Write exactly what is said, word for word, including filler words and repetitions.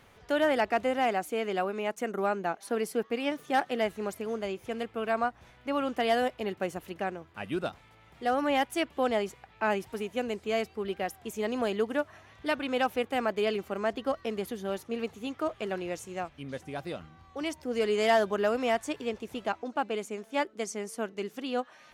rectora de la cátedra de la sede de la U M H en Ruanda, sobre su experiencia en la decimosegunda edición del programa de voluntariado en el país africano. Ayuda. La U M H pone a, dis- a disposición de entidades públicas y sin ánimo de lucro la primera oferta de material informático en desuso dos mil veinticinco en la universidad. Investigación. Un estudio liderado por la U M H identifica un papel esencial del sensor del frío